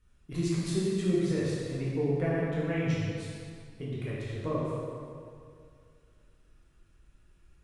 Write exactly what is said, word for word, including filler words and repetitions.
It is considered to exist in the organic derangements indicated above.